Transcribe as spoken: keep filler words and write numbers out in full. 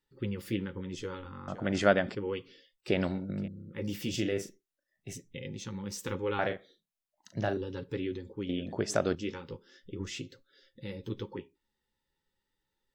quindi un film, come diceva, cioè, come dicevate anche voi, che non è difficile es, eh, diciamo estrapolare dal, dal periodo in cui, in cui è stato girato e uscito. È tutto qui.